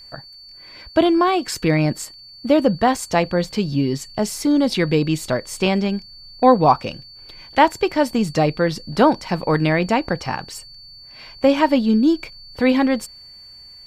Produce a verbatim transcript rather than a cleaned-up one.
But in my experience, they're the best diapers to use as soon as your baby starts standing or walking. That's because these diapers don't have ordinary diaper tabs. They have a unique three hundred